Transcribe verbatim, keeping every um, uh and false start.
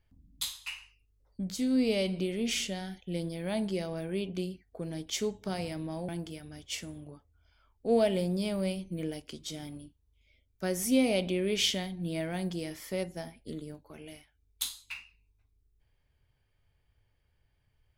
Juu ya dirisha lenye rangi ya waridi kuna chupa ya maua rangi ya machungwa. Ua lenyewe ni la kijani. Pazia ya dirisha ni ya rangi ya fedha iliyokolea.